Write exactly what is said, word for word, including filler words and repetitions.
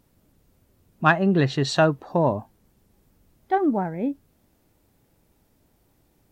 My English is so poor. Don't worry.